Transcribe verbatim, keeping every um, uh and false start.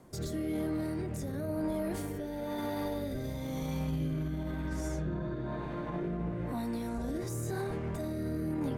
Streaming down your face when you lose something you